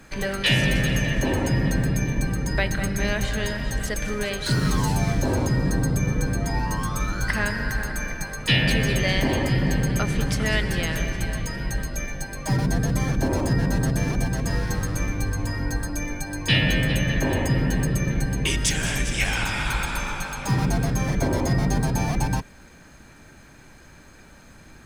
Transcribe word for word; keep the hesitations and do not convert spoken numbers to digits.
closed by commercial separation. Come to the land of Eternia.